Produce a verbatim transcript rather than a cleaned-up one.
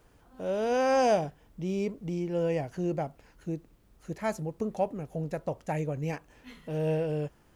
เออดีดีเลยอ่ะคือแบบคือคือถ้าสมมติเพิ่งคบเนี่ยคงจะตกใจกว่านี้เออ